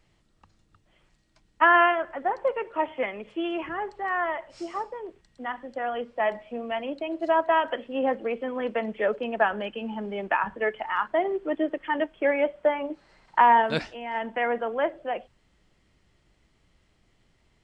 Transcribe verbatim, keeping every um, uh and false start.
Uh, that's a good question. He has uh, he hasn't necessarily said too many things about that, but he has recently been joking about making him the ambassador to Athens, which is a kind of curious thing. Um, and there was a list that